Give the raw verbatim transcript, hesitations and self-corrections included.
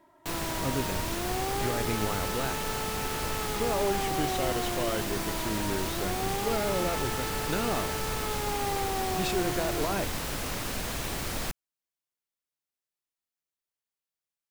other than driving while black? Well, you should be satisfied with the two years sentence. Well, that was the... No. He should have got life.